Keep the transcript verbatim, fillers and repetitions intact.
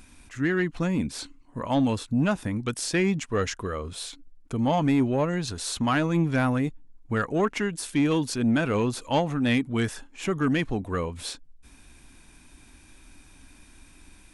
dreary plains where almost nothing but sagebrush grows. The Maumee waters a smiling valley where orchards, fields, and meadows alternate with sugar maple groves.